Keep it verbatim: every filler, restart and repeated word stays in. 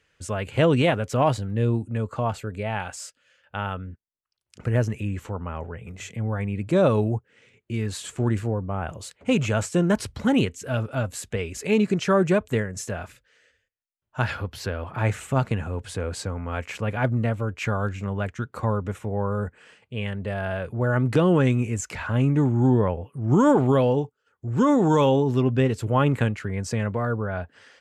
was like, hell yeah, that's awesome. No, no cost for gas. Um, but it has an eighty-four mile range, and where I need to go is forty-four miles. Hey, Justin, that's plenty of, of space, and you can charge up there and stuff. I hope so. I fucking hope so, so much. Like, I've never charged an electric car before, and uh, where I'm going is kind of rural. Rural, rural a little bit. It's wine country in Santa Barbara.